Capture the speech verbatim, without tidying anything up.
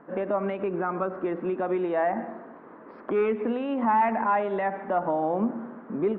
तो हमने एक एग्जांपल स्केर्सली का भी लिया है। Scarcely had I left the home,